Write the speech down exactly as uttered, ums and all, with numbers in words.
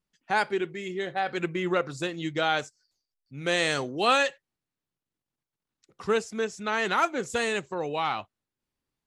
Happy to be here. Happy to be representing you guys. Man, what Christmas night? And I've been saying it for a while.